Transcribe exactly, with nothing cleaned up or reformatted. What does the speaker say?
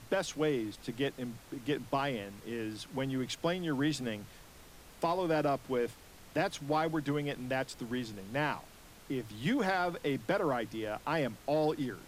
best ways to get in, get buy-in is when you explain your reasoning, follow that up with, that's why we're doing it and that's the reasoning. Now, if you have a better idea, I am all ears.